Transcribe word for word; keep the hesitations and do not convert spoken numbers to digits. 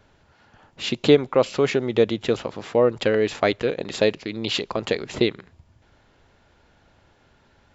she came across social media details of A foreign terrorist fighter and decided to initiate contact with him